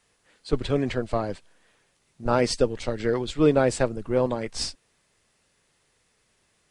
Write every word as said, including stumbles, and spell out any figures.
So Bretonnian turn five. Nice double charge there. It was really nice having the Grail Knights